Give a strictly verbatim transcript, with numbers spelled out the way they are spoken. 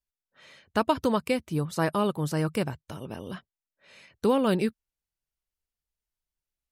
Tapahtumaketju sai alkunsa jo kevättalvella. Tuolloin yksi